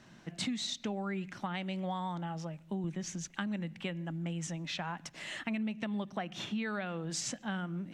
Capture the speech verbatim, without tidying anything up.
a two-story climbing wall, and I was like, oh, this is, I'm going to get an amazing shot. I'm going to make them look like heroes um,